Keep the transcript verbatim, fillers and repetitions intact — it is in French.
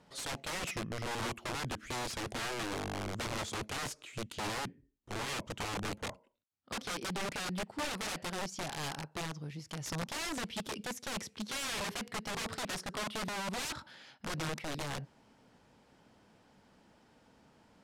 cent ans, je, je l'ai retrouvé depuis cinq ans euh, vers la cent quinze, qui, qui est pour moi plutôt un bon poids. Ok, et donc euh, du coup, voilà, tu as réussi à, à perdre jusqu'à cent quinze, et puis qu'est-ce qui a expliqué euh, le fait que tu as repris? Parce que quand tu es venu me voir, euh, donc il euh, y a